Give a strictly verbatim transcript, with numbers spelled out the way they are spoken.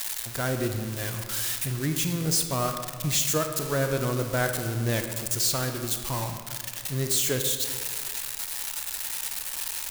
I guided him now, and reaching the spot, he struck the rabbit on the back of the neck with the side of his palm, and it stretched